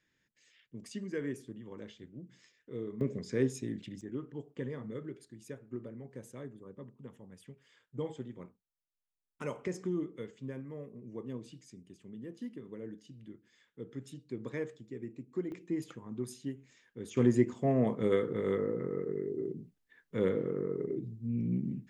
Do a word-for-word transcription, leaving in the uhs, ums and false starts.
Donc, si vous avez ce livre-là chez vous, euh, mon conseil, c'est utilisez-le pour caler un meuble, parce qu'il sert globalement qu'à ça, et vous n'aurez pas beaucoup d'informations dans ce livre-là. Alors, qu'est-ce que euh, finalement, on voit bien aussi que c'est une question médiatique. Voilà le type de euh, petite brève qui, qui avait été collectée sur un dossier euh, sur les écrans euh, euh, euh,